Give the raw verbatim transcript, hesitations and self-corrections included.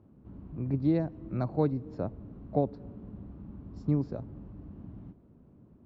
где находится кот снился